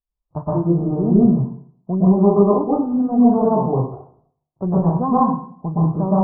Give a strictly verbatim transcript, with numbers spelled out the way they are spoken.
В последнее время у него было очень много работы. По ночам он писал